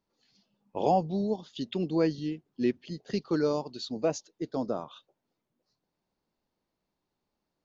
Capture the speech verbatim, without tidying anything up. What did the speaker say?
Rambourg fit ondoyer les plis tricolores de son vaste étendard.